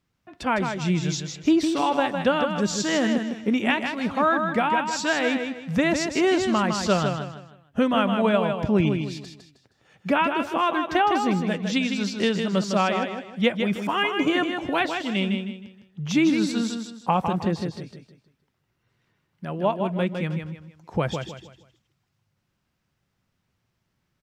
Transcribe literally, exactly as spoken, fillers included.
baptized Jesus, he saw that dove descend, and he actually heard God say, "This is my Son, whom I'm well pleased." God the Father tells him that Jesus is the Messiah, yet we find him questioning Jesus' authenticity. Now, what would make him question?